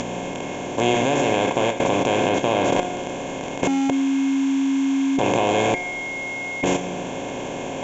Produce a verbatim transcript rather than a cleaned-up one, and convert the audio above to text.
We investigate correct content as well as compiling